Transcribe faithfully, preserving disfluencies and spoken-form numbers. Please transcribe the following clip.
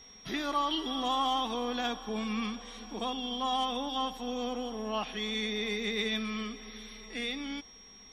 غفر الله لكم والله غفور رحيم. إن